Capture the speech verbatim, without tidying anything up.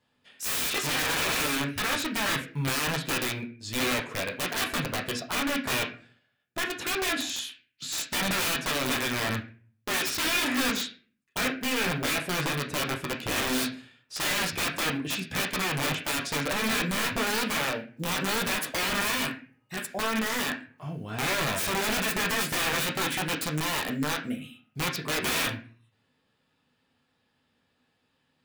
Passive if mom is getting zero credit. Like, I think about this. I wake up, by the time I stumble into the living room, Sarah has oatmeal and waffles on the table for the kids. Sarah's got them, she's packing her lunch boxes. Oh, not, not believable. Not, no, that's all Matt. That's all Matt. Oh, wow. So one of the brothers there was a contribute to Matt and not me. That's a great man.